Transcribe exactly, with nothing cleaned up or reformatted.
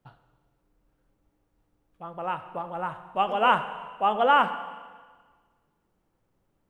วางปะล่ะวางปะล่ะวางปะล่ะวางปะล่ะ